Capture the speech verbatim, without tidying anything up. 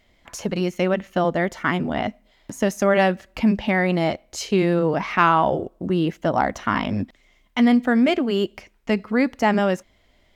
activities they would fill their time with. So sort of comparing it to how we fill our time. And then for midweek, the group demo is